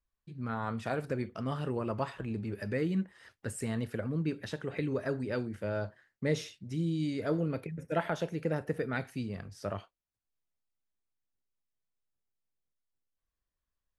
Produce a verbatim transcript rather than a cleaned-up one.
مع مش عارف ده بيبقى نهر ولا بحر اللي بيبقى باين، بس يعني في العموم بيبقى شكله حلو قوي قوي. فماشي، دي اول مكان الصراحة شكلي كده هتفق معاك فيه يعني الصراحة.